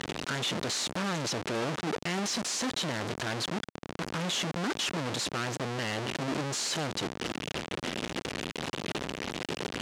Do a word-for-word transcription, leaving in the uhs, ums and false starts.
I should despise a girl who answered such an advertisement, but I should much more despise the man who insulted me.